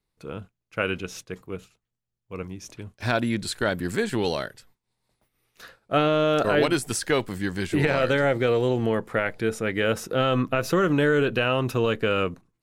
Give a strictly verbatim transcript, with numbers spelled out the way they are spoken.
to try to just stick with what I'm used to. How do you describe your visual art? Uh, or what I, is the scope of your visual yeah, art? Yeah, there I've got a little more practice, I guess. Um, I've sort of narrowed it down to like a